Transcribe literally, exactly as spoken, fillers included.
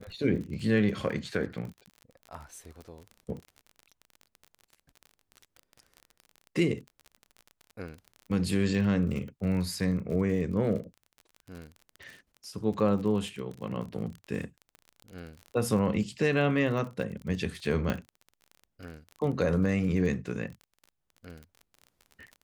一人いきなり、はい、行きたいと思って。あ、そういうこと。で、うん。まあ、じゅうじはんに温泉終えの、うん。そこからどうしようかなと思って、うん。だその行きたいラーメン屋があったんよ。めちゃくちゃうまい。うん。今回のメインイベントで。うん。